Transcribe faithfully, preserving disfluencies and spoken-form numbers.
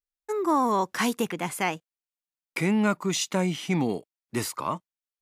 番号を書いてください。見学したい日もですか？